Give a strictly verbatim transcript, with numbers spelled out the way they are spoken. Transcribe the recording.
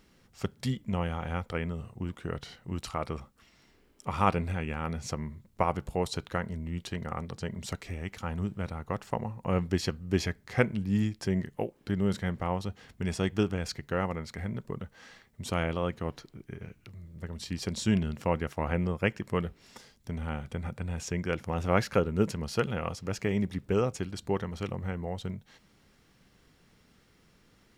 Fordi når jeg er drænet, udkørt, udtrættet, og har den her hjerne, som bare vil prøve at sætte gang i nye ting og andre ting, så kan jeg ikke regne ud, hvad der er godt for mig. Og hvis jeg, hvis jeg kan lige tænke, åh, oh, det er nu, jeg skal have en pause, men jeg så ikke ved, hvad jeg skal gøre, hvordan jeg skal handle på det, så har jeg allerede gjort, øh, hvad kan man sige, sandsynligheden for, at jeg får handlet rigtigt på det. Den har, den har, den har sænket alt for meget. Så jeg har ikke skrevet det ned til mig selv her også. Hvad skal jeg egentlig blive bedre til? Det spurgte jeg mig selv om her i morges.